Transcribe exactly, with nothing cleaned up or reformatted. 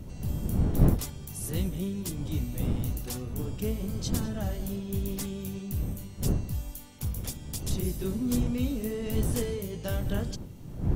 Zemhingi medo gencharai Chiduni mi eze data